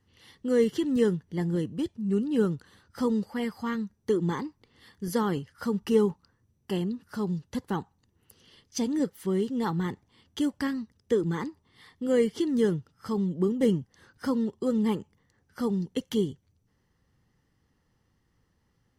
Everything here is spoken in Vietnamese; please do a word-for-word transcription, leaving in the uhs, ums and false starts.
Người khiêm nhường là người biết nhún nhường, không khoe khoang, tự mãn, giỏi không kiêu, kém không thất vọng. Trái ngược với ngạo mạn, kiêu căng, tự mãn, người khiêm nhường không bướng bỉnh, không ương ngạnh, không ích kỷ.